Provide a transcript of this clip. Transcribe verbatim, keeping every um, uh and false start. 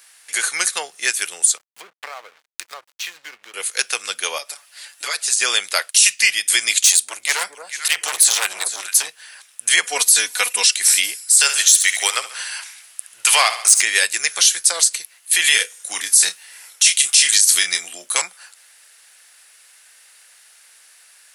Игорь хмыкнул и отвернулся. Вы правы. пятнадцать чизбургеров – это многовато. Давайте сделаем так. четыре двойных чизбургера, три порции жареной курицы, две порции картошки фри, сэндвич с беконом, два с говядиной по-швейцарски, филе курицы, чикен чили с двойным луком,